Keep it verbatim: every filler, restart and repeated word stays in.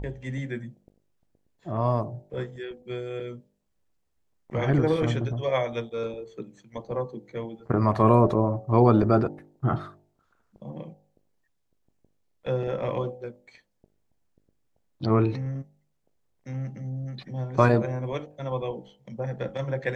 كانت جديدة دي. اه، طيب آه، بعد حلو كده بدأوا السؤال ده. يشددوا بقى على ال- في في المطارات والجو ده. في المطارات، اه هو اللي بدأ. آه. آه، أقول لك. قول لي. م- م- م- ما أنا لسه طيب. يعني بقول لك أنا بدور ب- ب- بملى